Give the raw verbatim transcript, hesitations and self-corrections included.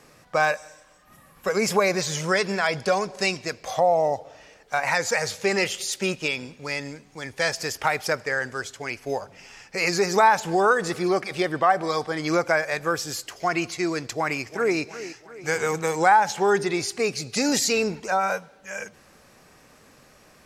But for at least the way this is written, I don't think that Paul uh, has, has finished speaking when, when Festus pipes up there in verse twenty-four. His, his last words, if you look, if you have your Bible open and you look at, at verses twenty-two and twenty-three, the, the, the last words that he speaks do seem uh, uh,